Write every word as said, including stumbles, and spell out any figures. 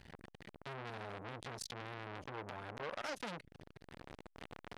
in the New Testament and the whole Bible. I think